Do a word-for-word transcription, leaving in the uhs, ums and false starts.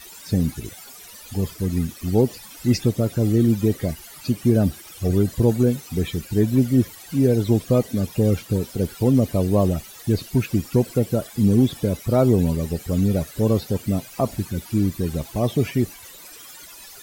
centri. Gospodin Voc isto така вели дека, цитирам, овој проблем беше предвидив и е резултат на тоа што претходната влада ја спушти топката и не успеа правилно да го планира порастот на апликациите за пасоши